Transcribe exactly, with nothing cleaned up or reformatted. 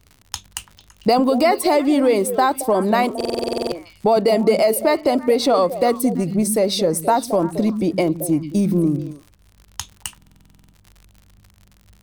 Dem go get heavy rain start from nine a m but dem dey expect temperature of thirty degrees Celsius start from three p m till evening.